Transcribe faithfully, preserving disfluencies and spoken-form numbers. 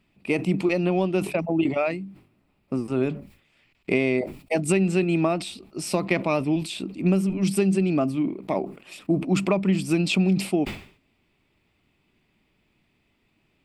que é tipo, é na onda de Family Guy, estás a ver? É, é desenhos animados, só que é para adultos, mas os desenhos animados, o- pá, o- os próprios desenhos são muito fofos.